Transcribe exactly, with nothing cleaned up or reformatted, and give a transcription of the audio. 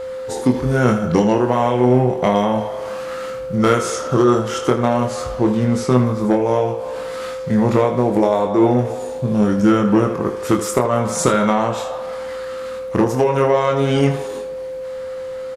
Postupně do normálu a dnes ve čtrnáct hodin jsem zvolal mimořádnou vládu, kde bude představen scénář rozvolňování